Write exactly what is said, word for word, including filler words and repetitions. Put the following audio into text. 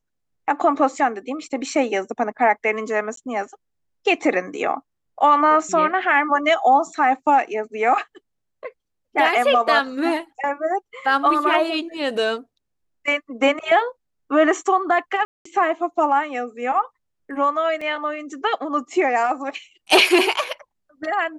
Yani kompozisyon dediğim işte bir şey yazıp hani karakterin incelemesini yazıp getirin diyor. Ondan Çok iyi. sonra Hermione on sayfa yazıyor. Yani Emma Gerçekten Watson. mi? Evet. Ben bu Ondan hikayeyi sonra bilmiyordum. Dan- Daniel böyle son dakika bir sayfa falan yazıyor. Ron'u oynayan oyuncu da unutuyor yazmayı. Yani